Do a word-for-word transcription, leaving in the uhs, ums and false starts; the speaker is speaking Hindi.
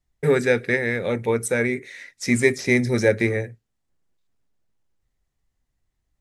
हो जाते हैं और बहुत सारी चीजें चेंज हो जाती हैं।